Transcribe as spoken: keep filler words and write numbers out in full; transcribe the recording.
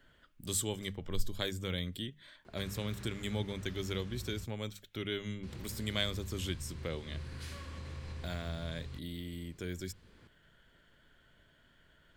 dosłownie po prostu hajs do ręki, a więc moment, w którym nie mogą tego zrobić, to jest moment, w którym po prostu nie mają za co żyć zupełnie. Eee, I to jest dość